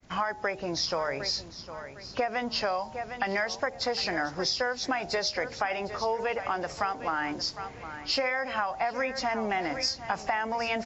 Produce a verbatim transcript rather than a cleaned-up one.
Heartbreaking stories. Kevin Cho, a nurse practitioner who serves my district fighting COVID on the front lines, shared how every ten minutes a family and